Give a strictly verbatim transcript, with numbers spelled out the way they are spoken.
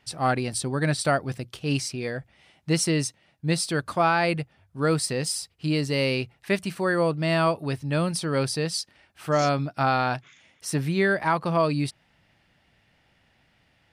audience. So we're going to start with a case here. This is Mister Clyde Rosas. He is a fifty-four-year-old male with known cirrhosis from uh, severe alcohol use.